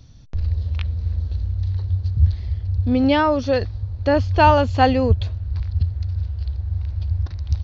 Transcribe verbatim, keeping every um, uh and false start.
Меня уже достала салют.